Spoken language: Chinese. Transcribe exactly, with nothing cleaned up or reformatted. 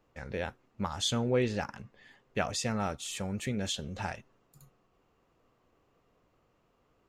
演练，马身微荏，表现了雄峻的神态。